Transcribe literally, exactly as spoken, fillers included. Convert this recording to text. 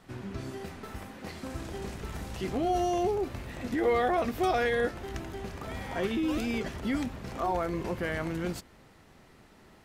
Oh, you are on fire! I, you. Oh, I'm okay. I'm invincible.